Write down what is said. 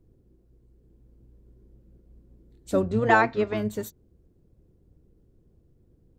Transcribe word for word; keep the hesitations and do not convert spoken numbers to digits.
So do not give in to